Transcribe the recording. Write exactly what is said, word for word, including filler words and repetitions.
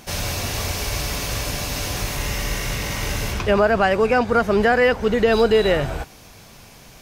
ये हमारे भाई को क्या हम पूरा समझा रहे हैं, खुद ही डेमो दे रहे हैं।